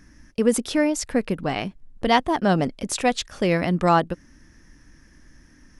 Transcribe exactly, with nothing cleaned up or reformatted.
It was a curious, crooked way, but at that moment it stretched clear and broad before